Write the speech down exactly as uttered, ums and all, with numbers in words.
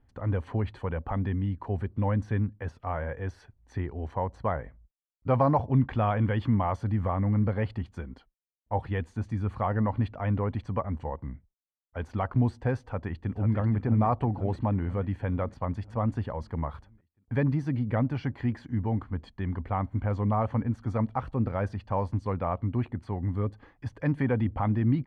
an der Furcht vor der Pandemie Covid neunzehn SARS C O V zwei. Da war noch unklar, in welchem Maße die Warnungen berechtigt sind. Auch jetzt ist diese Frage noch nicht eindeutig zu beantworten. Als Lackmustest hatte ich den Umgang mit dem NATO-Großmanöver Defender zwanzig zwanzig ausgemacht. Wenn diese gigantische Kriegsübung mit dem geplanten Personal von insgesamt achtunddreißigtausend Soldaten durchgezogen wird, ist entweder die Pandemie